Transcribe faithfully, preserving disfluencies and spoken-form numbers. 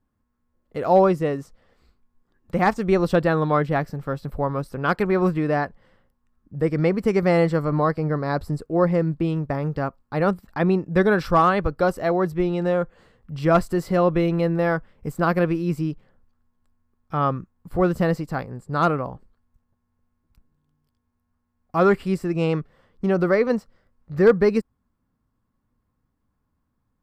It always is. They have to be able to shut down Lamar Jackson first and foremost. They're not going to be able to do that. They can maybe take advantage of a Mark Ingram absence or him being banged up. I don't. I mean, they're going to try, but Gus Edwards being in there, Justice Hill being in there, it's not going to be easy um, for the Tennessee Titans. Not at all. Other keys to the game, you know, the Ravens, their biggest